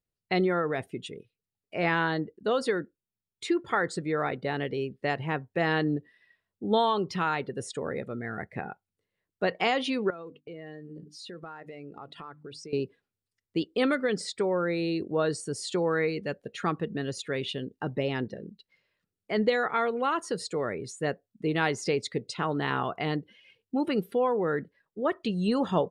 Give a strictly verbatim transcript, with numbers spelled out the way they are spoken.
and you're a refugee. And those are two parts of your identity that have been long tied to the story of America. But as you wrote in Surviving Autocracy, the immigrant story was the story that the Trump administration abandoned. And there are lots of stories that the United States could tell now. And moving forward, what do you hope